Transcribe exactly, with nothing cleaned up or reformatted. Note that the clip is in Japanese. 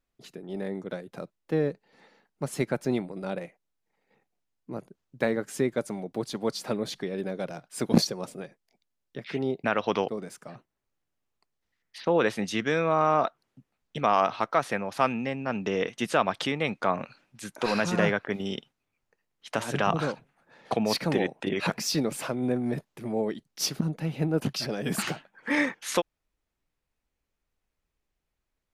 きてにねんぐらい経って、まあ、生活にも慣れ、まあ、大学生活もぼちぼち楽しくやりながら過ごしてますね。逆になるほど。どうですか？そうですね。自分は今、博士のさんねんなんで、実はまあきゅうねんかんずっと同じ大あ学にひたあ、なするほらど。こもっしてかるっも、ていう感博士のさんねんめってもう一番大変な時じゃないですか。じ。そう